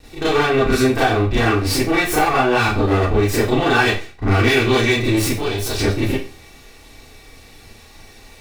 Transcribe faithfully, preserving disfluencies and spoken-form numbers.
dovranno presentare un piano di sicurezza avallato dalla Polizia Comunale con almeno due agenti di sicurezza certificati.